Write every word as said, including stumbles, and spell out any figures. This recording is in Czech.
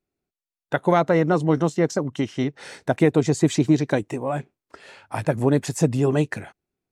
Taková ta jedna z možností, jak se utěšit, tak je to, že si všichni říkají, ty vole, ale tak on je přece dealmaker.